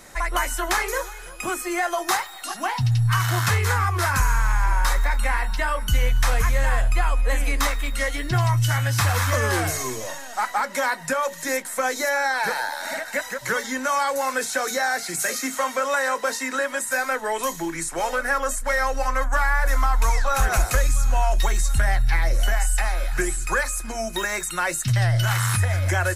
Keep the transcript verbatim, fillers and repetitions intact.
Like, like Serena, pussy hella wet, wet. Aquafina, I'm like, I got dope dick for you. Let's get naked, girl, you know I'm trying to show you. I, I got dope dick for ya. Girl, you know I wanna show ya. She say she from Vallejo, but she live in Santa Rosa. Booty swollen, hella swell, wanna ride in my Rover. Face small, waist, fat ass. Fat ass. Big breast, smooth legs, nice cash. Nice got a